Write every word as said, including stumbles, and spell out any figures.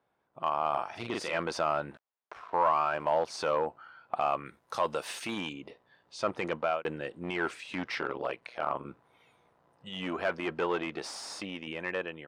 uh, I think it's Amazon Prime also, um, called The Feed. Something about in the near future, like um, you have the ability to see the internet in your